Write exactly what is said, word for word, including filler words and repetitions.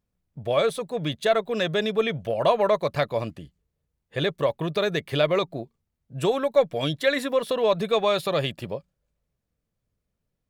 ବୟସକୁ ବିଚାରକୁ ନେବେନି ବୋଲି ବଡ଼ ବଡ଼ କଥା କହନ୍ତି, ହେଲେ ପ୍ରକୃତରେ ଦେଖିଲାବେଳକୁ ଯୋଉ ଲୋକ ପଇଁଚାଳିଶ ବର୍ଷରୁ ଅଧିକ ବୟସର ହେଇଥିବ।